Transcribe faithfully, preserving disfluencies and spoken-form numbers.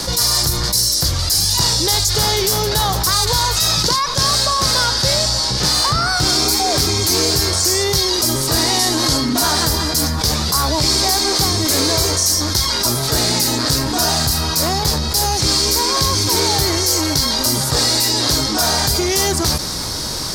Next day you know I was back up on my feet. Oh, seems a friend of mine. I want everybody to know a friend of mine. Yeah, yeah, yeah. A friend of mine. He's a